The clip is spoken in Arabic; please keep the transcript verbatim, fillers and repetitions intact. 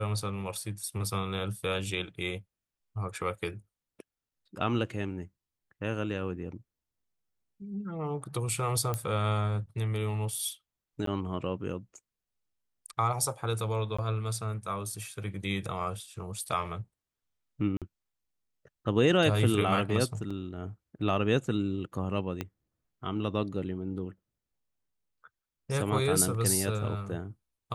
مثلا مرسيدس مثلا اللي هي الفئة جي ال ايه، حاجة شبه كده. عاملة كام دي؟ هي غالية أوي دي يا ابني. آه، ممكن تخش لها مثلا في آه، اتنين مليون ونص. يا نهار أبيض. على حسب حالتها برضه، هل مثلا انت عاوز تشتري جديد او عاوز تشتري مستعمل. مم. طب وإيه رأيك ده في هيفرق معاك العربيات مثلا. ال... العربيات الكهرباء دي؟ عاملة ضجة اليومين دول. هي سمعت عن كويسة بس إمكانياتها اه وبتاع.